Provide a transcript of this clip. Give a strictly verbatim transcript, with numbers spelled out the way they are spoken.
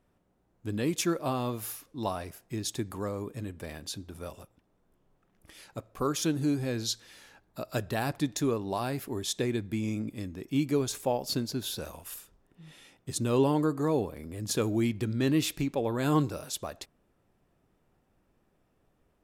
The nature of life is to grow and advance and develop. A person who has uh, adapted to a life or a state of being in the egoist, false sense of self mm. is no longer growing. And so we diminish people around us by t-